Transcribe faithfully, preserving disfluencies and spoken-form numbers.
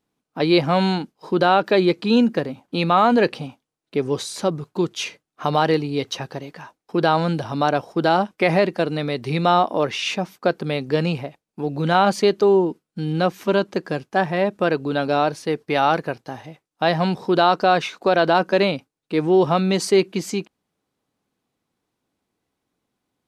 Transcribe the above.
آئیے ہم خدا کا یقین کریں، ایمان رکھیں کہ وہ سب کچھ ہمارے لیے اچھا کرے گا۔ خداوند ہمارا خدا قہر کرنے میں دھیما اور شفقت میں غنی ہے۔ وہ گناہ سے تو نفرت کرتا ہے پر گناہگار سے پیار کرتا ہے۔ آئے ہم خدا کا شکر ادا کریں کہ وہ ہم میں سے کسی